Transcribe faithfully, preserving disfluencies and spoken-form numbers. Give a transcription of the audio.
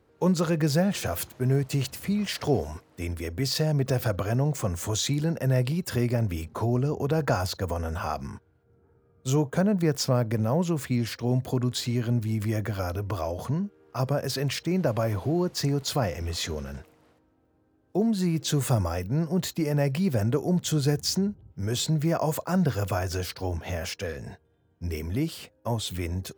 Unsere Gesellschaft benötigt viel Strom, den wir bisher mit der Verbrennung von fossilen Energieträgern wie Kohle oder Gas gewonnen haben. So können wir zwar genauso viel Strom produzieren, wie wir gerade brauchen, aber es entstehen dabei hohe C O zwei Emissionen. Um sie zu vermeiden und die Energiewende umzusetzen, müssen wir auf andere Weise Strom herstellen, nämlich aus Wind